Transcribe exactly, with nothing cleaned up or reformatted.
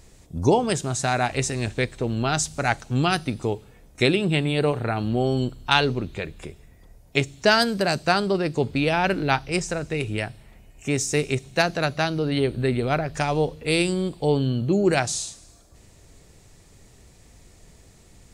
Gómez Mazara es en efecto más pragmático que el ingeniero Ramón Alburquerque. Están tratando de copiar la estrategia que se está tratando de, de llevar a cabo en Honduras.